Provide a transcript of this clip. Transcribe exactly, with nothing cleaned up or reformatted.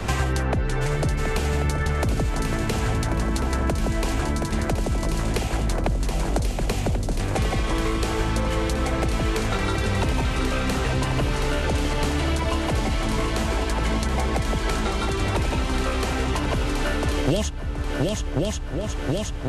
What? What? What? What? What?